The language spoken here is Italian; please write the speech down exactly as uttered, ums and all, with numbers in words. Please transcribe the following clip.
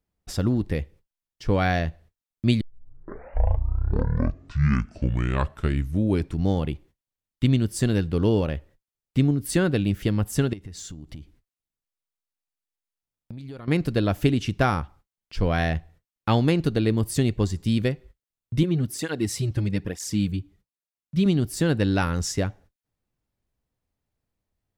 salute, cioè malattie come acca i vu e tumori, diminuzione del dolore, diminuzione dell'infiammazione dei tessuti, miglioramento della felicità, cioè aumento delle emozioni positive, diminuzione dei sintomi depressivi, diminuzione dell'ansia,